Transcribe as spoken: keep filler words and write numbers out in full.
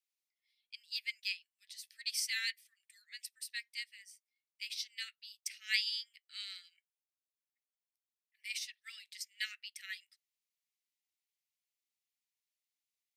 An even game, which is pretty sad from Dortmund's perspective, as they should not be tying, um, they should really just not be tying.